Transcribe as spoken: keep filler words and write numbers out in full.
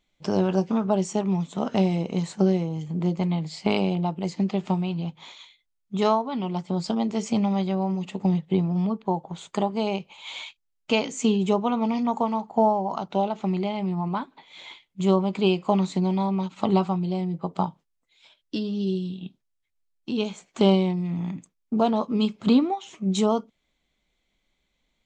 De verdad que me parece hermoso eh, eso de, de tenerse el aprecio entre familias. Yo, bueno, lastimosamente sí no me llevo mucho con mis primos, muy pocos. Creo que, que si yo por lo menos no conozco a toda la familia de mi mamá, yo me crié conociendo nada más fa- la familia de mi papá. Y, y este, mm, bueno, mis primos, yo